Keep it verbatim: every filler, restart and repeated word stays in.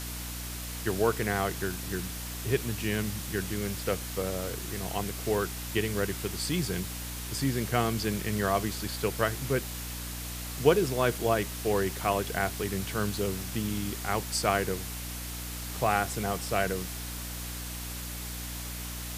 you're working out, you're you're hitting the gym, you're doing stuff, uh, you know, on the court, getting ready for the season. The season comes and, and you're obviously still practicing. But what is life like for a college athlete in terms of the outside of class and outside of